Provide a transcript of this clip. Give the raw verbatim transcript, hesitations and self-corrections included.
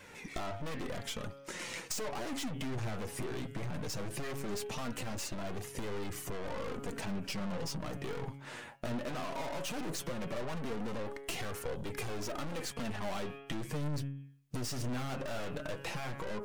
Uh, maybe, actually. So I actually do have a theory behind this. I have a theory for this podcast, and I have a theory for the kind of journalism I do. And, and I'll, I'll try to explain it, but I want to be a little careful, because I'm going to explain how I do things. This is not an attack or